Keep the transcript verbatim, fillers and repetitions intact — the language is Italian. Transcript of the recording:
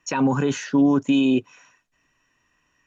siamo cresciuti